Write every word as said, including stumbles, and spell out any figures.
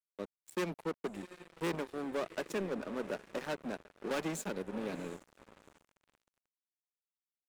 ꯁꯦꯝ ꯈꯣꯠꯄꯒꯤ ꯍꯦꯟꯅ ꯍꯣꯡꯕ ꯑꯆꯪꯃꯟ ꯑꯃꯗ ꯑꯩꯍꯥꯛꯅ ꯋꯥꯔꯤ ꯁꯥꯅꯗꯨꯅ ꯌꯥꯅꯔꯦ꯫